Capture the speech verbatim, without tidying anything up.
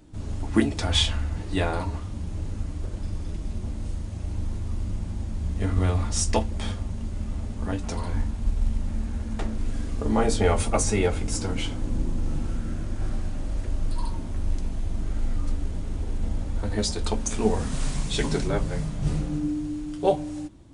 vintage-järn. You will stop right away. Reminds me of ASEA fixtures. And here's the top floor. Check that leveling. Oh!